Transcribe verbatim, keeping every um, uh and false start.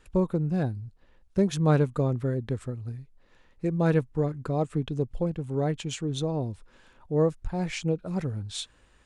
spoken then, things might have gone very differently. It might have brought Godfrey to the point of righteous resolve, or of passionate utterance.